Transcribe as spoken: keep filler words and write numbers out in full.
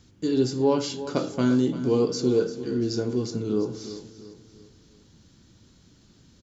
It is washed, cut finely, boiled so that it resembles noodles.